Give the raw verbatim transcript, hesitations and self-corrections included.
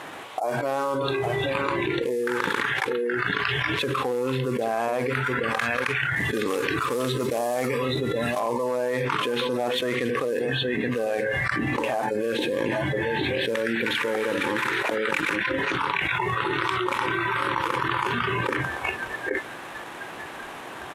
I found, I found is, is to close the bag, the bag, close the bag, close the bag all the way, just enough so you can put, so you can the cap of this in, so you can spray it in, spray it in.